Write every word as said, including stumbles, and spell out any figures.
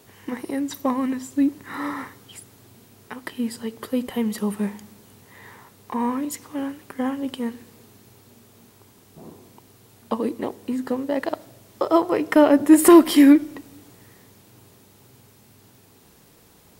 My hand's falling asleep. He's, okay, he's like, playtime's over. Oh, he's going on the ground again. Oh wait, no, he's coming back up. Oh my god, this is so cute.